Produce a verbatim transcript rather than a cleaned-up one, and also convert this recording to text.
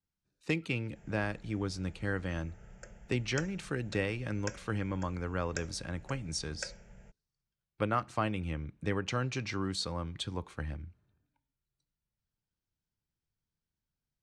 Thinking that he was in the caravan, they journeyed for a day and looked for him among their relatives and acquaintances. But not finding him, they returned to Jerusalem to look for him.